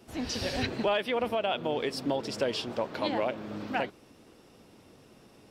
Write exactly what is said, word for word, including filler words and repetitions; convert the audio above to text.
To do it. Well, if you want to find out more, it's multistation dot com, yeah. right? Right. Thank